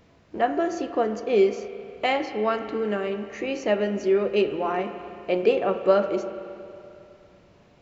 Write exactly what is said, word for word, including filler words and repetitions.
Number sequence is S one two nine three seven zero eight Y and date of birth is